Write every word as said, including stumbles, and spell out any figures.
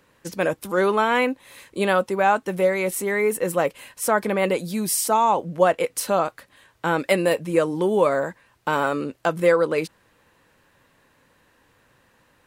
It's been a through line, you know, throughout the various series is like Sark and Amanda, you saw what it took um, and the, the allure um, of their relationship.